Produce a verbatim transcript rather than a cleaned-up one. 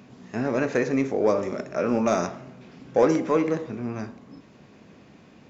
ya but then F S N only for a while only what I don't know lah poly poly lah I don't know lah